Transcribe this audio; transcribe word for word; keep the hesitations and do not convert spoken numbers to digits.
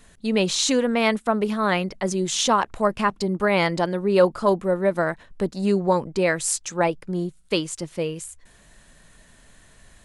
You may shoot a man from behind, as you shot poor Captain Brand on the Rio Cobra River, but you won't dare strike me face to face.